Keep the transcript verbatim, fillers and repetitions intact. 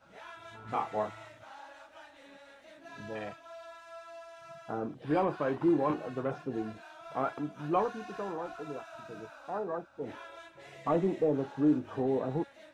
that one there. Um, to be honest, I do want the rest of these. Uh, a lot of people don't like the reaction figures. I like them. I think they look really cool. I think